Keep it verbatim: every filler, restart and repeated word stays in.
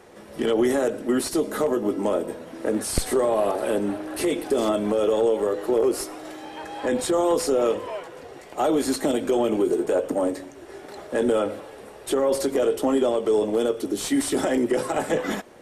You know, we had, we were still covered with mud and straw and caked on mud all over our clothes. And Charles, uh, I was just kind of going with it at that point. And uh, Charles took out a twenty dollar bill and went up to the shoe shine guy.